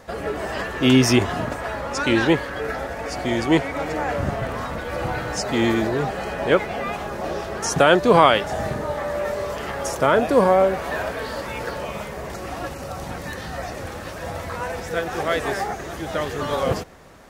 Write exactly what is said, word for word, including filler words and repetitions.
Easy. Excuse me. Excuse me. Excuse me. Yep. It's time to hide. It's time to hide. It's time to hide this two thousand dollars.